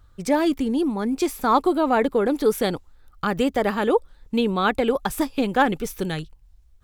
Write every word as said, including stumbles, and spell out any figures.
నిజాయితీని మంచి సాకుగా వాడుకోవడం చూశాను. అదే తరహాలో నీ మాటలు అసహ్యంగా అనిపిస్తున్నాయి.